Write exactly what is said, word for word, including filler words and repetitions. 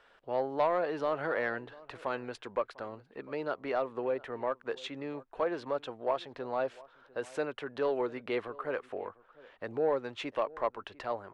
While Laura is on her errand to find Mister Buckstone, it may not be out of the way to remark that she knew quite as much of Washington life as Senator Dilworthy gave her credit for, and more than she thought proper to tell him.